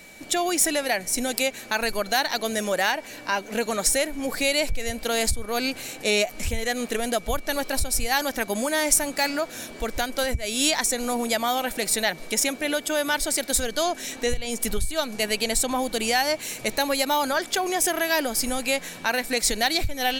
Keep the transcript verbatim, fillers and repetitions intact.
show y celebrar, sino que a recordar, a conmemorar, a reconocer mujeres que dentro de su rol eh, generan un tremendo aporte a nuestra sociedad, a nuestra comuna de San Carlos. Por tanto, desde ahí hacernos un llamado a reflexionar, que siempre el ocho de marzo, ¿cierto? Sobre todo desde la institución, desde quienes somos autoridades, estamos llamados no al show ni a hacer regalos, sino que a reflexionar y a generar